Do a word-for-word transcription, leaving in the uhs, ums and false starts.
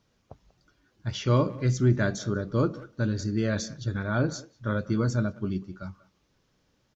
Això és veritat sobretot de les idees generals relatives a la política.